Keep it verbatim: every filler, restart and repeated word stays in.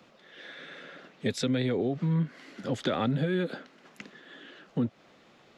Jetzt sind wir hier oben auf der Anhöhe und